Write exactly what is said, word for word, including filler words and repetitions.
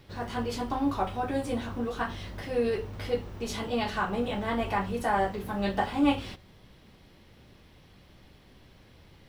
ค่ะทางดิฉันต้องขอโทษด้วยจริงๆนะคะคุณลูกค้าคือคือดิฉันเองอะค่ะไม่มีอำนาจในการที่จะรีฟันเงินแต่ถ้าไง